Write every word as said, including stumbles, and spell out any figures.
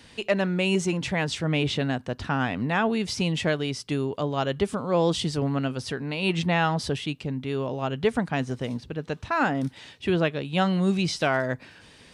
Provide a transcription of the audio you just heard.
an amazing transformation at the time. Now we've seen Charlize do a lot of different roles. She's a woman of a certain age now, so she can do a lot of different kinds of things. But at the time, she was like a young movie star